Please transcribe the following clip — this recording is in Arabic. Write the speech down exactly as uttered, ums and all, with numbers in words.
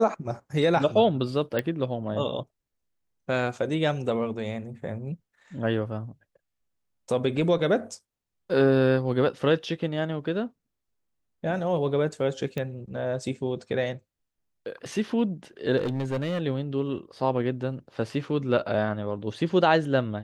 لحمة، هي لحمة. لحوم بالظبط، اكيد لحوم، ايوه. اه. ف... فدي جامدة برضه يعني، فاهمني. ايوه فاهم. طب بتجيب وجبات؟ أه وجبات فرايد تشيكن يعني وكده. يعني اه وجبات فرايد تشيكن، آه سي فود كده يعني. سي فود الميزانية اليومين دول صعبة جدا، فسي فود لا يعني، برضه سي فود عايز لمة